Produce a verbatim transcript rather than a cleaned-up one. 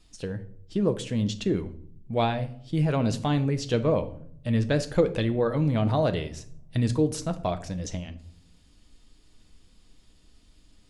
He looked strange too. Why, he had on his fine lace jabot, and his best coat that he wore only on holidays, and his gold snuff-box in his hand.